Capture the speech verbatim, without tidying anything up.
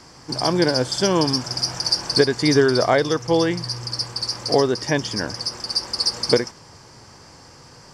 I'm going to assume that it's either the idler pulley or the tensioner. But it